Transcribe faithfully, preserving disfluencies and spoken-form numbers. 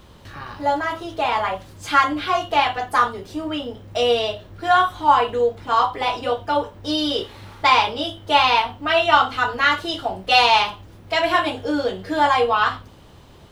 แล้วหน้าที่แกอะไรฉันให้แกประจำอยู่ที่วิง A เพื่อคอยดูพร็อพและยกเก้าอี้แต่นี่แกไม่ยอมทำหน้าที่ของแกแกไปทำอย่างอื่นคืออะไรวะ